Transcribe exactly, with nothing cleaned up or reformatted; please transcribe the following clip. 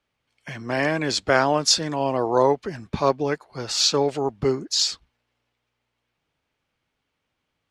A man is balancing on a rope in public with silver boots.